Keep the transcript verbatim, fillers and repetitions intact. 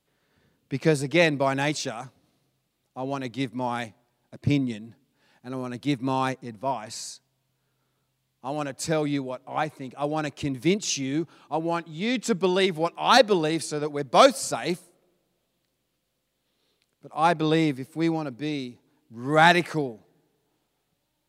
Because again, by nature, I want to give my opinion and I want to give my advice. I want to tell you what I think. I want to convince you. I want you to believe what I believe so that we're both safe. But I believe if we want to be radical